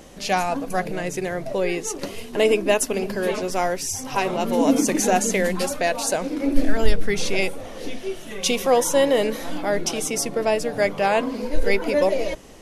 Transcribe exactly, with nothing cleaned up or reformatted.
job of recognizing their employees, and I think that's what encourages our high level of success here in dispatch. So I really appreciate Chief Rolson and our T C supervisor, Greg Dodd. Great people.